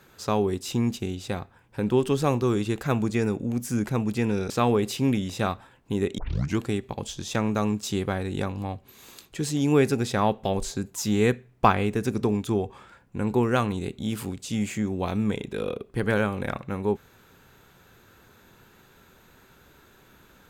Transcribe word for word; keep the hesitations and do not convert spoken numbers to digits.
稍微清洁一下。很多桌上都有一些看不见的污渍，看不见的稍微清理一下，你的衣服就可以保持相当洁白的样貌。就是因为这个想要保持洁白的这个动作，能够让你的衣服继续完美的漂漂亮亮，能够